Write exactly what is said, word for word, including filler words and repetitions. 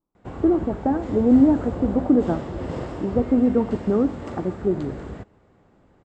Selon certains, les Némiens appréciaient beaucoup le vin. Ils accueillaient donc Ethnos avec plaisir.